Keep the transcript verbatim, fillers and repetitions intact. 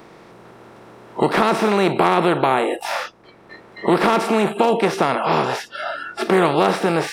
We're constantly bothered by it. We're constantly focused on it. Oh, this spirit of lust and this